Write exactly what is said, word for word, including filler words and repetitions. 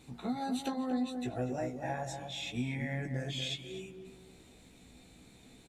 Good stories to relate as he sheared the sheep.